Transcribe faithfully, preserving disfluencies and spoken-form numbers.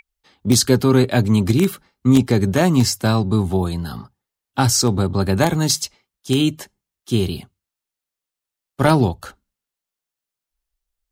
без которой Огнегриф никогда не стал бы воином. Особая благодарность Кейт Керри. Пролог.